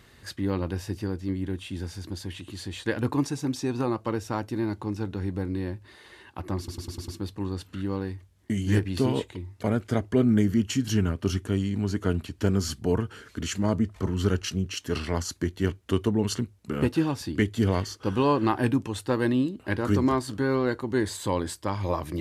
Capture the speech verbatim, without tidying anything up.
Zpíval na desetiletým výročí, zase jsme se všichni sešli a dokonce jsem si je vzal na padesátiny na koncert do Hibernie a tam jsme spolu zaspívali dvě písničky. Je to, pane Traple, největší dřina, to říkají muzikanti, ten sbor, když má být průzračný čtyřhlas, pěti, to, to bylo, myslím, pětihlasí. Pětihlas. To bylo na Edu postavený, Eda Quint. Thomas byl jakoby solista hlavně.